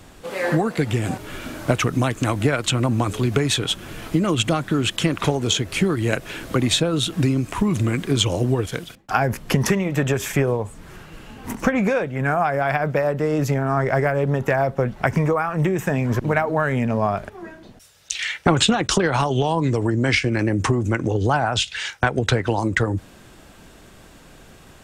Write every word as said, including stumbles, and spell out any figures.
Work again. That's what Mike now gets on a monthly basis. He knows doctors can't call this a cure yet, but he says the improvement is all worth it. I've continued to just feel pretty good, you know. I, I have bad days, you know, I, I got to admit that, but I can go out and do things without worrying a lot. Now, it's not clear how long the remission and improvement will last. That will take long-term